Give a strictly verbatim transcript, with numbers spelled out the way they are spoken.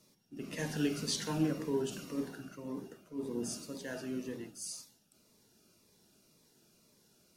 The Catholics strongly opposed birth control proposals such as eugenics.